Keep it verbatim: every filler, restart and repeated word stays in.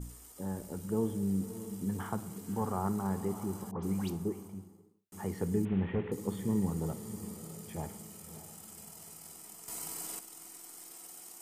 آه، اتجوز من من حد بره عن عاداتي وتقاليدي وبيئتي هيسبب لي مشاكل اصلا ولا لا؟ مش عارف.